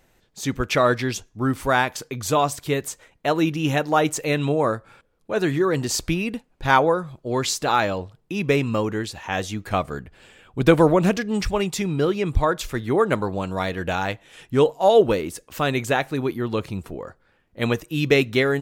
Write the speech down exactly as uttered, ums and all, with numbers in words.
Superchargers, roof racks, exhaust kits, L E D headlights, and more. Whether you're into speed, power, or style, eBay Motors has you covered. With over one hundred twenty-two million parts for your number one ride or die, you'll always find exactly what you're looking for. And with eBay Guarantee